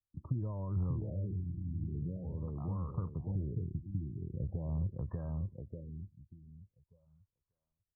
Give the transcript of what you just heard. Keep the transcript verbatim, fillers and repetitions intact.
two dollars of unperpetrated. Okay, okay, okay, okay.